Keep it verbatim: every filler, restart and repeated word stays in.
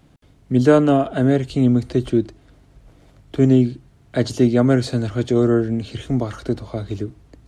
Милионо Америкийн эмэгтэйчүүд түүнийг ажлыг ямар сонирхож өөрөөр нь хэрхэн бахархдаг тухай хэлэв.